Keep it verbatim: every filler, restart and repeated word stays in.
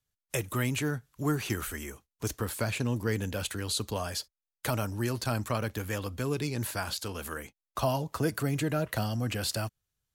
At Grainger, we're here for you with professional-grade industrial supplies. Count on real-time product availability and fast delivery. Call, click Grainger dot com, or just stop